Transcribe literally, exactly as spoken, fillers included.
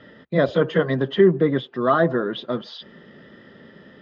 Yeah, so true. I mean, the two biggest drivers of